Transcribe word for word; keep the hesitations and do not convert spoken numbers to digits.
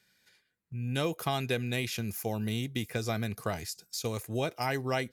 no condemnation for me because I'm in Christ. So if what I write